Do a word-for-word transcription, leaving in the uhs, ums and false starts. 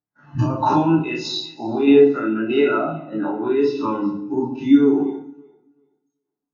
Khartoum is away from Manila and away from Bukeo.